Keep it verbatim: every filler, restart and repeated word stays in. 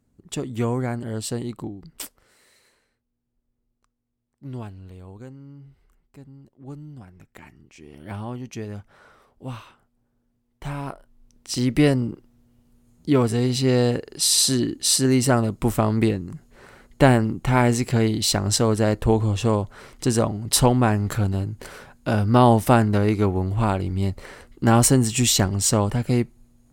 就油然而生一股暖流跟跟温暖的感觉，然后就觉得哇，他即便有着一些视视力上的不方便，但他还是可以享受在脱口秀这种充满可能呃冒犯的一个文化里面，然后甚至去享受，他可以